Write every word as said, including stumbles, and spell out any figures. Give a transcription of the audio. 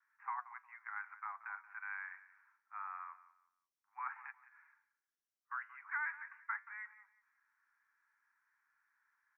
talk with you guys about that today. Um, what? Are you guys expecting